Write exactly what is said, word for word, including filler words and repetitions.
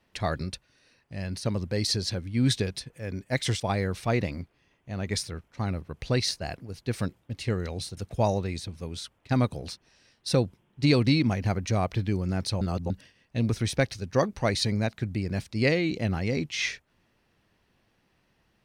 retardant, and some of the bases have used it in exercise fighting, and I guess they're trying to replace that with different materials, the qualities of those chemicals. So D O D might have a job to do, and that's all. And with respect to the drug pricing, that could be an F D A, N I H.